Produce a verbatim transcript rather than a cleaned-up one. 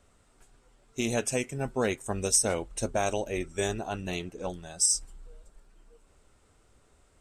He had taken a break from the soap to battle a then-unnamed illness.